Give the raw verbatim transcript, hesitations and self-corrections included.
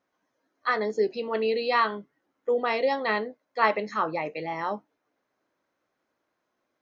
อ่านหนังสือพิมพ์วันนี้หรือยังรู้มั้ยเรื่องนั้นกลายเป็นข่าวใหญ่ไปแล้ว